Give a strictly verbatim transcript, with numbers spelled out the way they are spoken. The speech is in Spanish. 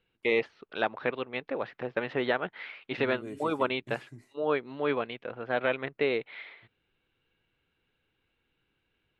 que es la mujer durmiente, o así también se le llama, y se ven Mm, muy sí, sí. bonitas, muy, muy bonitas. O sea, realmente